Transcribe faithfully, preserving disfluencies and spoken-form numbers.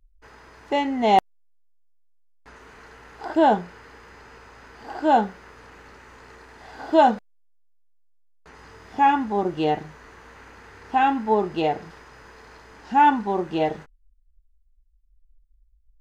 fener, h, h, h, hamburger, hamburger, hamburger.